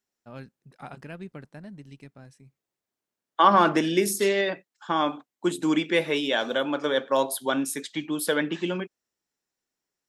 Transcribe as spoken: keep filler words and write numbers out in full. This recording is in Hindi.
और आगरा भी पड़ता है ना दिल्ली के पास ही। हाँ हाँ, दिल्ली से हाँ कुछ दूरी पे है ही आगरा, मतलब approx one sixty two seventy kilometre.